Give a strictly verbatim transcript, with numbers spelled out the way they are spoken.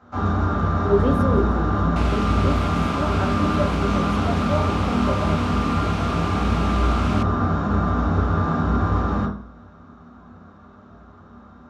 Le réseau écologique est à plusieurs exploitations temporaires.